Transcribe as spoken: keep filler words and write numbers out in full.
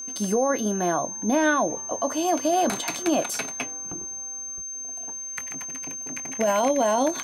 Your email now. Okay, okay, I'm checking it. Well, well,